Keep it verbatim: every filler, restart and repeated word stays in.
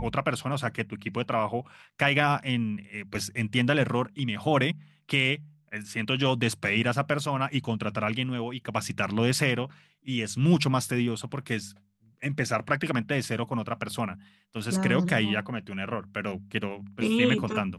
otra persona, o sea, que tu equipo de trabajo caiga en, eh, pues entienda el error y mejore, que eh, siento yo despedir a esa persona y contratar a alguien nuevo y capacitarlo de cero, y es mucho más tedioso porque es empezar prácticamente de cero con otra persona. Entonces creo que ahí ya Claro. cometí un error, pero quiero, pues sígueme Sí, to- contando.